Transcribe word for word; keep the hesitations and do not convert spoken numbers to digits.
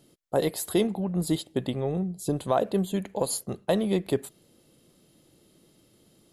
Bei extrem guten Sichtbedingungen sind weit im Südosten einige Gipfel